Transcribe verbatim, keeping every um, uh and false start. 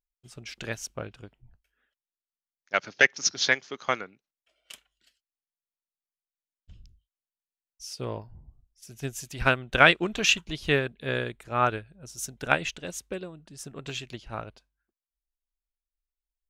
so einen Stressball drücken. Ja, perfektes Geschenk für Conan. So. Die haben drei unterschiedliche äh, Grade. Also es sind drei Stressbälle und die sind unterschiedlich hart.